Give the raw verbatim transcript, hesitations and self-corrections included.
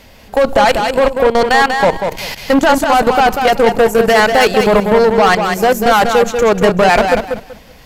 Кононенко. Тим часом адвокат п'ятого президента Ігор Голованій зазначив, що ДБР